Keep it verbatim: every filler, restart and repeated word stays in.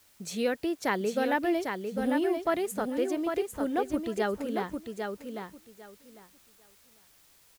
ଝିଅଟି ଚାଲିଗଲା ବେଳେ ଭୂଇଁ ଉପରେ ସତେ ଯେମିତି ଫୁଲ ଫୁଟି ଯାଉଥିଲା।